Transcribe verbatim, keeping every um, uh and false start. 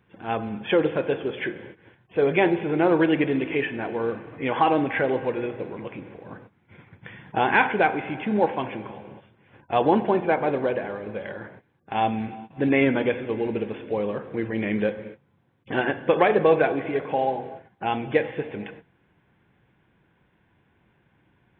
um, showed us that this was true. So again, this is another really good indication that we're you know, hot on the trail of what it is that we're looking for. Uh, after that, we see two more function calls. Uh, one pointed out by the red arrow there. Um, the name, I guess, is a little bit of a spoiler. We've renamed it. Uh, but right above that, we see a call, um, get system.